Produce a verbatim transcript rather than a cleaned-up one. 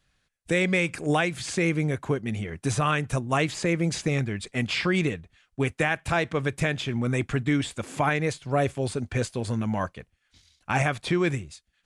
They make life-saving equipment here, designed to life-saving standards and treated with that type of attention when they produce the finest rifles and pistols on the market. I have two of these.